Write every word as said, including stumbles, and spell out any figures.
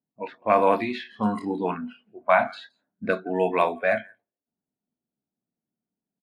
Els cladodis són rodons, opacs, de color blau-verd.